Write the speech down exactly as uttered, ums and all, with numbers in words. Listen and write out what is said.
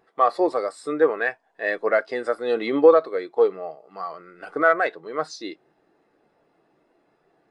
まあ、捜査が進んでもね、えー、これは検察による陰謀だとかいう声も、まあ、なくならないと思いますし、